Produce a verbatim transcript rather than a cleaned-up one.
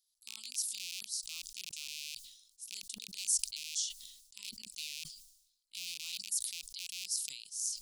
Connie's fingers stopped their drumming, slid to the desk edge, tightened there, and the whiteness crept into his face.